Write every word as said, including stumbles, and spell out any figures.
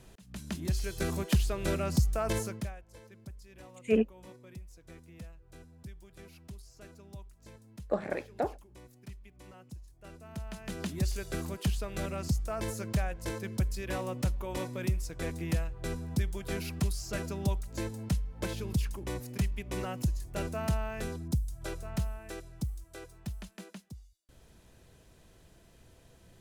Если ты хочешь со мной расстаться, Катя, ты потеряла такого принца, как я. Ты будешь кусать локти. Corretto. Если ты хочешь со мной расстаться, Катя, ты потеряла такого принца, как я. Ты будешь кусать локти по щелчку в три пятнадцать. Татай, татай.